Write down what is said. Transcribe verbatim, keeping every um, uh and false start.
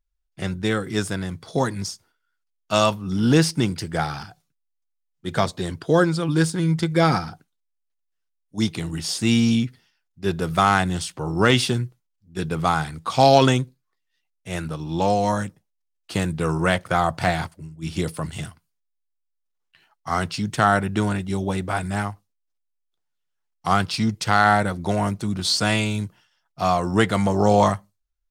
And there is an importance of listening to God, because the importance of listening to God, we can receive the divine inspiration, the divine calling, and the Lord can direct our path when we hear from him. Aren't you tired of doing it your way by now? Aren't you tired of going through the same uh, rigmarole